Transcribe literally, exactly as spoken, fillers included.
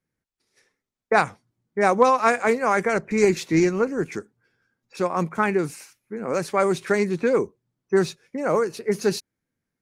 Yeah. Yeah. Well, I, I, you know, I got a P H D in literature. So I'm kind of, you know, that's what I was trained to do. There's, you know, it's, it's a